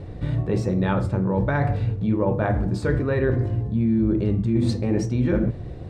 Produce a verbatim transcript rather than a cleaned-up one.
They say now it's time to roll back. You roll back with the circulator, you induce anesthesia.